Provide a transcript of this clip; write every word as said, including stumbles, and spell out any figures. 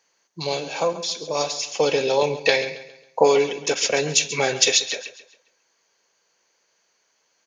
Mulhouse was for a long time called the French Manchester.